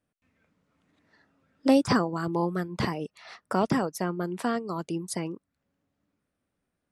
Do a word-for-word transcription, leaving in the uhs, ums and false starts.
呢頭話冇問題，嗰頭就問返我點整